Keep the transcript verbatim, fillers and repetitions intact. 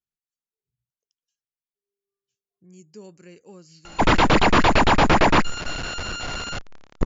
Недобрый отзыв